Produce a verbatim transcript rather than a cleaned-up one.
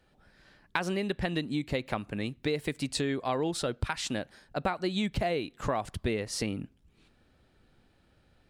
As an independent U K company, Beer fifty-two are also passionate about the U K craft beer scene.